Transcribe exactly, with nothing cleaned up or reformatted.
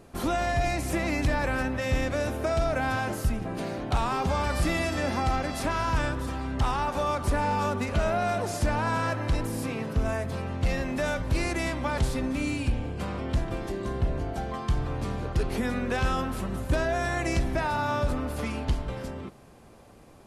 Places that I never thought I'd see. I walked into harder times, I walked out the other side, and it seems like you end up getting what you need. Looking down from thirty thousand feet.